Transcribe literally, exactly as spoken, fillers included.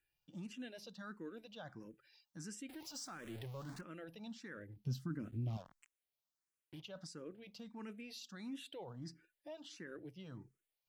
Ancient and esoteric order of the Jackalope is a secret society devoted to unearthing and sharing this forgotten knowledge. Each episode, we take one of these strange stories and share it with you.